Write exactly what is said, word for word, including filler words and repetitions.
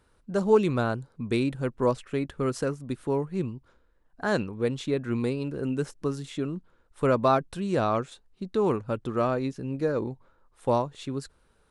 The holy man bade her prostrate herself before him, and when she had remained in this position for about three hours, he told her to rise and go, for she was